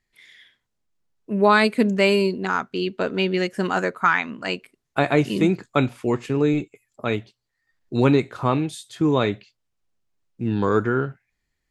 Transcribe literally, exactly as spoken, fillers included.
Why could they not be, but maybe like some other crime? Like, I, I you... think unfortunately, like when it comes to like murder